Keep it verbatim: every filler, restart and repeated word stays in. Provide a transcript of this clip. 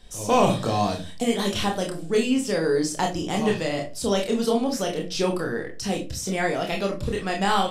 Oh God! And it like had like razors at the end oh. of it, so like it was almost like a Joker type scenario. Like I go to put it in my mouth.